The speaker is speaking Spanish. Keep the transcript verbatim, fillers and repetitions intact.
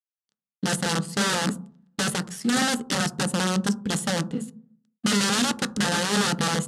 las emociones, las acciones y los pensamientos presentes, de manera que pueda ir a